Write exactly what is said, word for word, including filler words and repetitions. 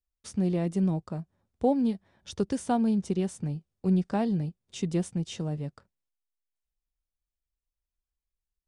грустно или одиноко, помни, что ты самый интересный, уникальный, чудесный человек.